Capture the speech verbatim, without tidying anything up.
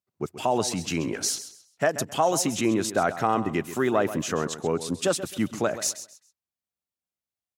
with Policy Genius. Head to policy genius dot com to get free life insurance quotes in just a few clicks.